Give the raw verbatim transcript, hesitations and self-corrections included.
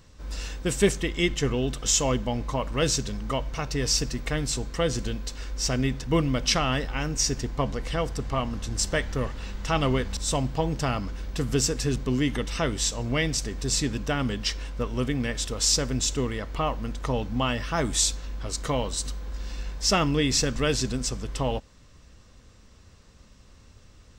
The fifty-eight-year-old Soi Bongkot resident got Pattaya City Council President Sanit Bunmachai and City Public Health Department Inspector Tanawit Sompongtam to visit his beleaguered house on Wednesday to see the damage that living next to a seven-storey apartment called My House has caused. Sam Lee said residents of the tall